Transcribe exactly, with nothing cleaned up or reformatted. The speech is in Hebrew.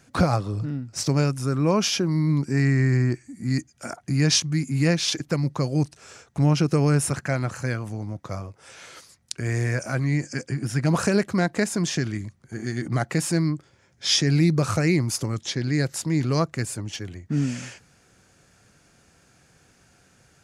קר. Mm. זאת אומרת, זה לא שיש בי, יש את המוכרות, כמו שאתה רואה שחקן אחר והוא מוכר. אני, זה גם חלק מהקסם שלי, מהקסם שלי בחיים, זאת אומרת, שלי עצמי, לא הקסם שלי. Mm.